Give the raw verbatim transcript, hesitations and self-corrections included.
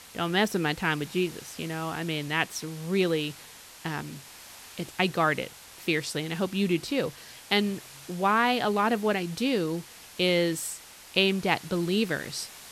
Don't mess with my time with Jesus, you know? I mean, that's really, um, it, I guard it fiercely, and I hope you do too. And why a lot of what I do is aimed at believers